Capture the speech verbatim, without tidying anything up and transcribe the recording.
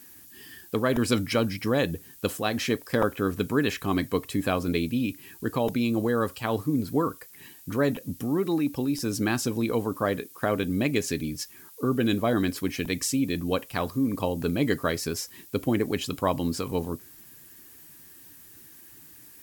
The writers of Judge Dredd, the flagship character of the British comic book two thousand A D, recall being aware of Calhoun's work. Dredd brutally polices massively overcrowded megacities, urban environments which had exceeded what Calhoun called the mega-crisis, the point at which the problems of over...